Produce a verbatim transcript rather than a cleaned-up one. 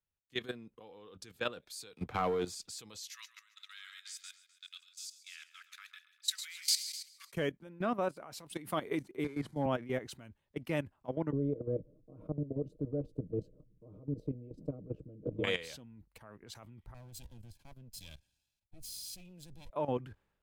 given or develop certain powers. Some are stronger in other areas than, than others. Yeah, that kind of. Okay, no, that's, that's absolutely fine. It, it is more like the X-Men. Again, I want to reiterate, I haven't watched the rest of this. I haven't seen the establishment of like yeah, yeah, yeah. some characters having powers that others haven't. Yeah. It seems a bit odd